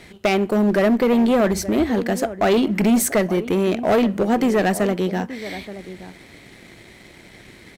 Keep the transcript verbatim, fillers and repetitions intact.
Pan को हम गरम करेंगे और इसमें हल्का सा ऑयल ग्रीस कर देते हैं। ऑयल बहुत ही जरा सा लगेगा।